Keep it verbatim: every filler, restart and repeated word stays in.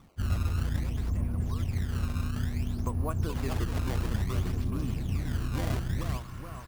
But what does this expression really mean? Well, well, well.